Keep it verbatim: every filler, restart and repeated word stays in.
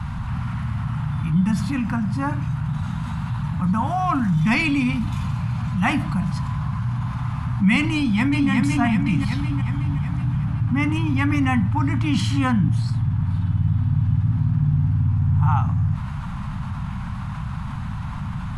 industrial culture, but all daily life culture. Many eminent scientists, many eminent politicians have